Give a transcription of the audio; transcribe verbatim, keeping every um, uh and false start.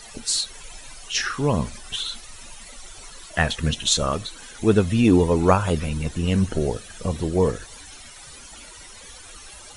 It's trumps?" asked Mister Suggs, with a view of arriving at the import of the word.